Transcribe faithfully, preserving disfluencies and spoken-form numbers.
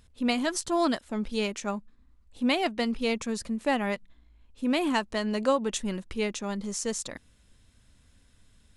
He may have stolen it from Pietro. He may have been Pietro's confederate. He may have been the go-between of Pietro and his sister.